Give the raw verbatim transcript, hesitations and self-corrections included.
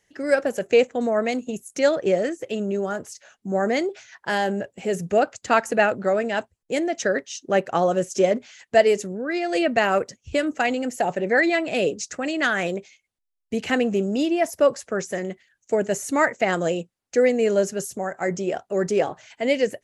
grew up as a faithful Mormon. He still is a nuanced Mormon. Um, his book talks about growing up in the church, like all of us did, but it's really about him finding himself at a very young age, twenty-nine, becoming the media spokesperson for the Smart family during the Elizabeth Smart ordeal. ordeal. And it is